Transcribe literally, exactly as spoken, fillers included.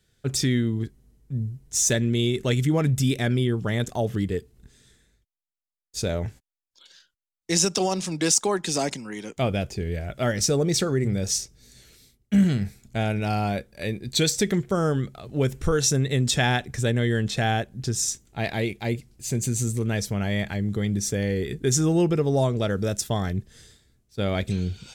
to send me, like if you want to D M me your rant, I'll read it. So is it the one from Discord? Because I can read it. Oh, that too. Yeah. All right. So let me start reading this. and uh, and just to confirm with person in chat, because I know you're in chat, just I, I, I since this is the nice one, I I'm going to say this is a little bit of a long letter, but that's fine. So I can